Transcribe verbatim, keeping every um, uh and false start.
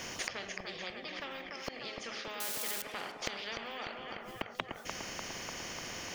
können die Hände verrückten ihn sofort telepathischer Morden.